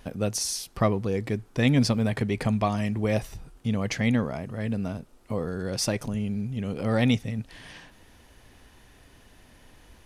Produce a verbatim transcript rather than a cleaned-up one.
That's probably a good thing and something that could be combined with, you know, a trainer ride, right? And that, or a cycling, you know, or anything.